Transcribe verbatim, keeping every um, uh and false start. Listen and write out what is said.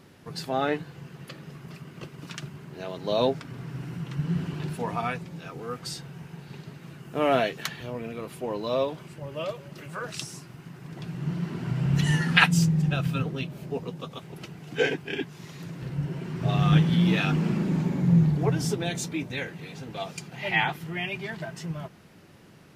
Works fine. That one low. And four high. That works. Alright, now we're going to go to four low. Four low, reverse. That's definitely four low. uh, yeah. What is the max speed there, Jason? About half? Granny gear, about two miles.